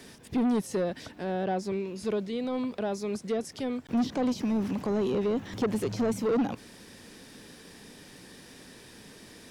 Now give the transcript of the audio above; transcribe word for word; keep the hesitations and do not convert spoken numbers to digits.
w piwnicy razem z rodziną, razem z dzieckiem. Mieszkaliśmy w Mykolajewie, kiedy zaczęła się wojna.